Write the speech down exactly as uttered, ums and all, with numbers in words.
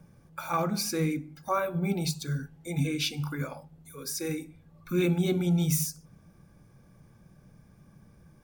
How to say Prime Minister in Haitian Creole? You will say Premier Ministre.